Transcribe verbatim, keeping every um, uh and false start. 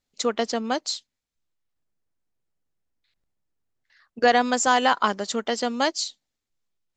छोटा चम्मच। गरम मसाला आधा छोटा चम्मच।